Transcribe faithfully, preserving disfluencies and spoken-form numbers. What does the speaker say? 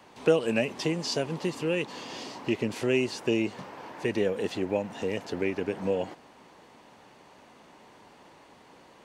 Built in eighteen seventy-three. You can freeze the video if you want here to read a bit more.